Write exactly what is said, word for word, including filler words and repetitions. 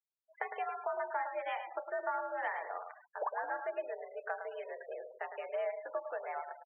酒はこんな感じで骨盤ぐらいの長すぎず短すぎずっていう酒ですごくね私